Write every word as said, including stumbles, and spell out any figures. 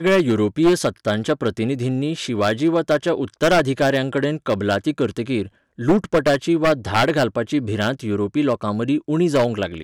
वेगवेगळ्या युरोपीय सत्तांच्या प्रतिनिधींनी शिवाजी वा ताच्या उत्तराधिकाऱ्यांकडेन कबलाती करतकीर लुटपटाची वा धाड घालपाची भिरांत युरोपी लोकांमदीं उणी जावंक लागली.